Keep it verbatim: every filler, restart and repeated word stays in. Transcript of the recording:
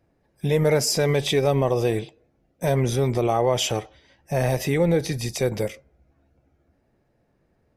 Limer ass-a mačči d amerḍil, amzun d leɛwacer, ahat yiwen ur tt-id-yettader.